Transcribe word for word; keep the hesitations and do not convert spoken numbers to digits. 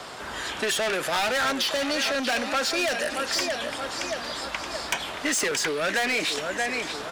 Die solle fahren anständig und dann passiert nichts. Ist ja so, oder nicht?